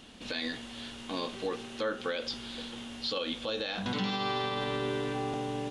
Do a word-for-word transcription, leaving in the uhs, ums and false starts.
finger on the fourth, third frets. So you play that.